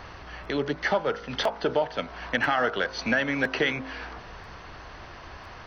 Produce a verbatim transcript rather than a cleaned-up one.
It would be covered from top to bottom in hieroglyphs, naming the king